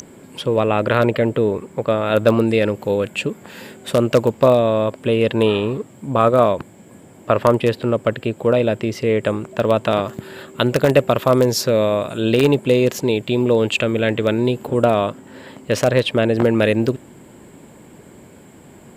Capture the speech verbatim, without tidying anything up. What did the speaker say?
So వాళ్ళ ఆగ్రహానికంటూ ఒక అర్థం ఉంది అనుకోవచ్చు. సో అంత గొప్ప ప్లేయర్ని బాగా పర్ఫామ్ చేస్తున్నప్పటికీ కూడా ఇలా తీసేయటం, తర్వాత అంతకంటే పర్ఫార్మెన్స్ లేని ప్లేయర్స్ని టీంలో ఉంచడం, ఇలాంటివన్నీ కూడా ఎస్ఆర్హెచ్ మేనేజ్మెంట్ మరి ఎందుకు